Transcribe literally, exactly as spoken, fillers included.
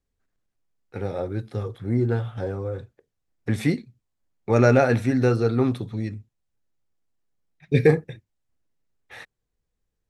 رقبتها طويلة حيوان. الفيل. ولا لا، الفيل ده زلمته طويل.